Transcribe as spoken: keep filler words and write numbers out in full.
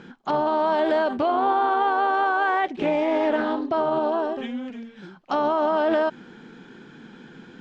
All aboard, get on board. All aboard.